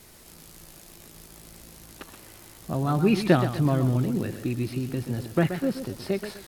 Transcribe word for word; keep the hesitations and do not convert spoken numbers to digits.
Well, while we start tomorrow morning with B B C Business Breakfast at six,